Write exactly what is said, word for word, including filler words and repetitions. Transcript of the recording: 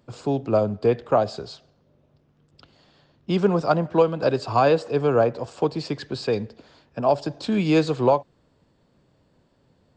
a full-blown debt crisis. Even with unemployment at its highest ever rate of forty-six percent, and after two years of lockdown,